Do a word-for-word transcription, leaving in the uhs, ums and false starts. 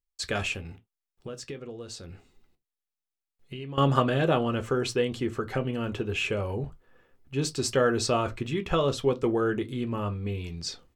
discussion. Let's give it a listen. Imam Hamed, I want to first thank you for coming on to the show. Just to start us off, could you tell us what the word imam means?